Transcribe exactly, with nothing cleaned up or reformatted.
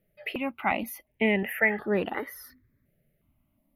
Peter Price and Frank Radice.